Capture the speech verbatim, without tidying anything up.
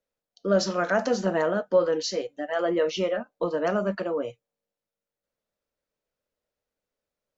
Les regates de vela poden ser de vela lleugera o de vela de creuer.